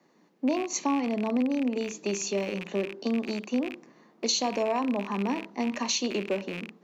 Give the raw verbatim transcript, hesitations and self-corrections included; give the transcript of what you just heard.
Names found in the nominees' list this year include Ying E Ding, Isadhora Mohamed and Khalil Ibrahim